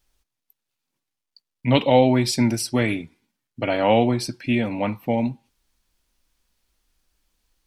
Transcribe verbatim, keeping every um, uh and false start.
Not always in this way, but I always appear in one form.